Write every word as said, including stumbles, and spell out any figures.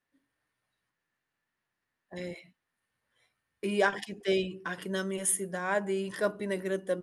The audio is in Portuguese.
É. E aqui tem aqui na minha cidade e em Campina Grande também